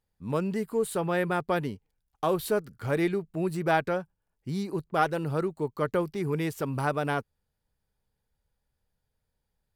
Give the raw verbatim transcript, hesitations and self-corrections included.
मन्दीको समयमा पनि औसत घरेलू पुँजीबाट यी उत्पादनहरूको कटौती हुने सम्भावना